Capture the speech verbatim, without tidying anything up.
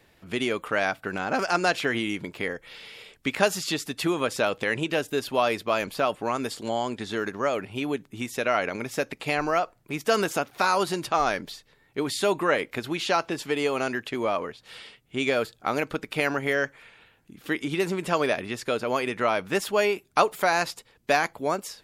Videocraft or not. I'm, I'm not sure he'd even care. Because it's just the two of us out there, and he does this while he's by himself. We're on this long, deserted road. And he would. He said, all right, I'm going to set the camera up. He's done this a thousand times. It was so great because we shot this video in under two hours. He goes, I'm going to put the camera here. For, he doesn't even tell me that. He just goes, I want you to drive this way, out fast, back once,